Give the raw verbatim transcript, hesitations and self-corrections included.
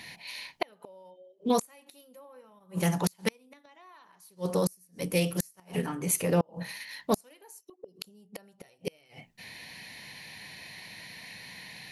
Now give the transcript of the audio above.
なんかこう、もう最近どうよ、みたいなこう喋りながら仕事を進めていくスタイルなんですけど、もうそれがすごく気に入ったみたいで、